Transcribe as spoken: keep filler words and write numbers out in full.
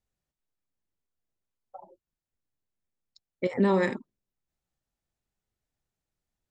É, não, é.